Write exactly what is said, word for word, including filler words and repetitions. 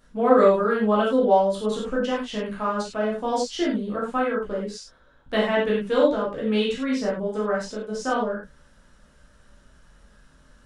Moreover, in one of the walls was a projection caused by a false chimney or fireplace that had been filled up and made to resemble the rest of the cellar.